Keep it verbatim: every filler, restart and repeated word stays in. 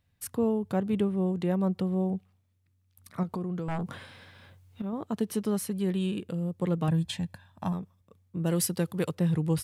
karbidovou, diamantovou a korundovou. Jo? A teď se to zase dělí uh, podle barviček a berou se to jakoby o té hrubosti.